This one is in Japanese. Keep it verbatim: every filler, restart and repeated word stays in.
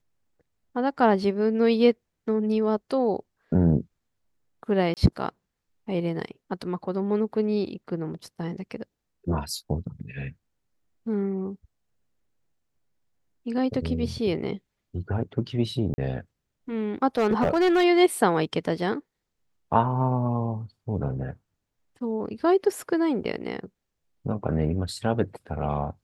まあ、だから自分の家の庭と、うん。くらいしか入れない。あと、まあ、子供の国行くのもちょっと大変だけど。まあ、そうだね。うん。意外と厳うん、しいよね。意外と厳しいね。うん。あと、あの、箱根のユネッサンは行けたじゃん。ああ、そうだね。そう、意外と少ないんだよね。なんかね、今調べてたら、